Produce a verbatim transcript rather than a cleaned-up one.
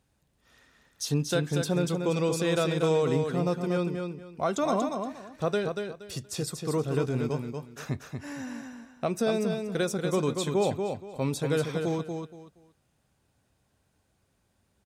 진짜, 진짜 괜찮은 조건으로 세일하는 거 링크 하나 뜨면 알잖아. 알잖아. 다들, 다들 빛의 속도로 달려드는 거. 거. 암튼, 암튼 그래서, 그래서 그거 놓치고, 놓치고 검색을, 검색을 하고, 하고